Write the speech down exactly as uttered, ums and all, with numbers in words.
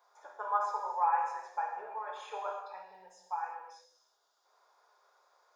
The muscle arises by numerous short tendinous fibers.